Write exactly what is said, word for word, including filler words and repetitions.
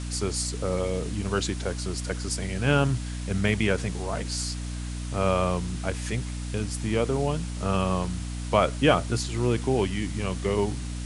Texas, uh, University of Texas, Texas A and M, and maybe I think Rice, um, I think is the other one. Um, but yeah, this is really cool. You you know go